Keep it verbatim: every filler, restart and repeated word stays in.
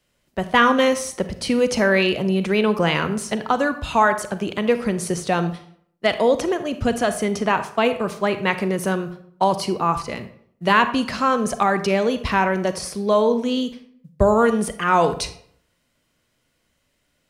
The thalamus, the pituitary, and the adrenal glands, and other parts of the endocrine system that ultimately puts us into that fight or flight mechanism all too often. That becomes our daily pattern that slowly burns out